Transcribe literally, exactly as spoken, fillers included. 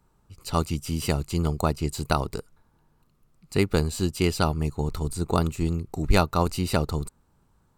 超级绩效金融怪杰之道的。这一本是介绍美国投资冠军股票高绩效投资，